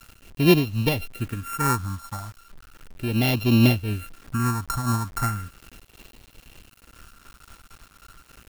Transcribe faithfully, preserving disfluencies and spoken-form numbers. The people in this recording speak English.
He did his best to console himself, to imagine Nether's new opponent opposed.